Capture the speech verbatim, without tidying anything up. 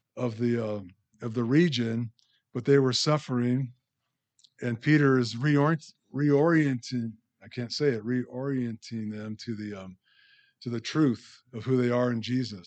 of the uh, of the region, but they were suffering, and Peter is reorient, reorienting. I can't say it. Reorienting them to the um, to the truth of who they are in Jesus.